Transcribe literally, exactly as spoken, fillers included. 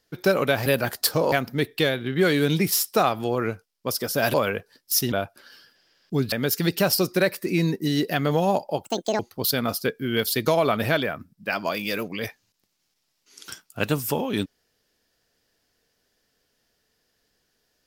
och det här redaktör hänt mycket. Du gör ju en lista vår, vad ska jag säga, för Sime. Men ska vi kasta oss direkt in i M M A och på senaste U F C-galan i helgen? Det var ingen rolig. Nej, det var ju